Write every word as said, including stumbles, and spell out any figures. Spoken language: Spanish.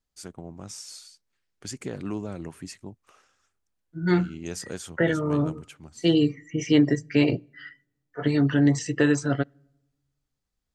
O sea, como más, pues sí que aluda a lo físico Ujú. y eso, eso, eso me ayuda Pero mucho más. sí, sí sientes que, por ejemplo, necesitas desarrollar.